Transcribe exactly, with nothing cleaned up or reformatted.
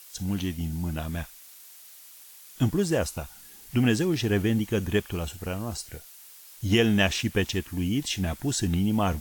smulge din mâna mea. În plus de asta, Dumnezeu își revendică dreptul asupra noastră. El ne-a și pecetluit și ne-a pus în inima